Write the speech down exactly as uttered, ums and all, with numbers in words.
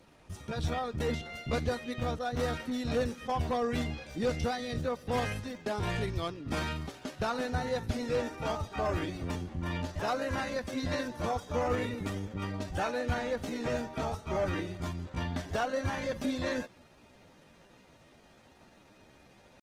Special dish, but just because I am feeling fuckery, you're trying to force the dancing on me. Darling, I am feeling fuckery. Darling, I am feeling fuckery. Darling, I am feeling fuckery. Darling, I am feeling